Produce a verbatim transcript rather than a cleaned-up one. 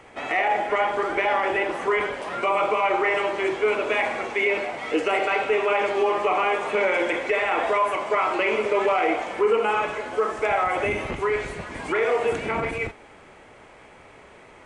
Out in front from Barrow, then Frick, followed by Reynolds, who's further back for Fierce as they make their way towards the home turn. McDowell from the front, leading the way with a margin from Barrow, then Frick. Reynolds is coming in.